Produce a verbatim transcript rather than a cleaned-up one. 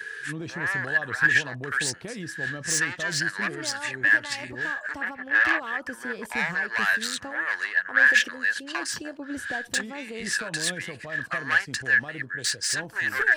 não deixei você bolado, você levou na boa e falou, que é isso, vamos me aproveitar disso mesmo. Não, porque na época tava muito alto esse, esse hype assim, então ao mesmo tempo que não tinha, tinha publicidade pra fazer. E sua mãe, seu pai não ficaram assim, pô, marido prestação, filho?